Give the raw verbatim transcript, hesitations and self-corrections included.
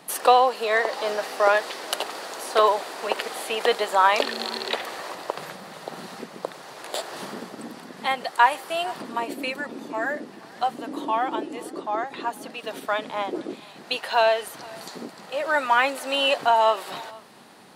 Skull here in the front so we could see the design. And I think my favorite part of the car on this car has to be the front end, because it reminds me of